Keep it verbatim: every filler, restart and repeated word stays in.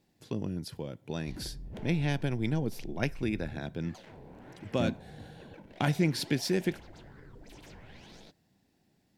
Fluence, what, blanks, may happen. We know it's likely to happen. But I think specific...